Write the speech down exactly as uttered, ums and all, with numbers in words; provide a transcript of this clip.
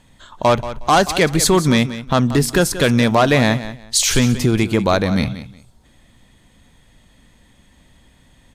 और आज के एपिसोड में हम डिस्कस करने वाले हैं स्ट्रिंग थ्योरी के बारे में।